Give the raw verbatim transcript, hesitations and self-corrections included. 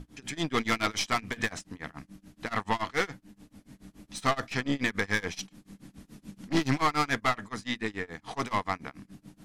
که تو این دنیا نداشتن به دست میارن. در واقع ساکنین بهشت میهمانان برگزیده خداوندن.